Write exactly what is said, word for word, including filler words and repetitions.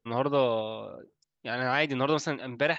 النهارده يعني عادي. النهارده مثلا امبارح